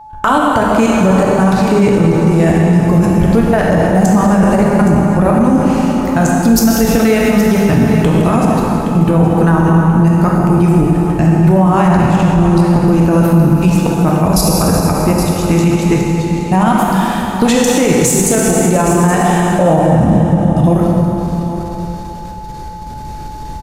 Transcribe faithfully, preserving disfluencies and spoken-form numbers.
A taky veterinářky je výkony, protože dnes máme veterinární poradnu. S tím jsme slyšeli jednou z dětem dotaz, kdo k nám dneska k podivu volá, já ještě mám takový telefonní číslo sto padesát pět čtyři čtyři čtrnáct, to, že si sice povídáme o hor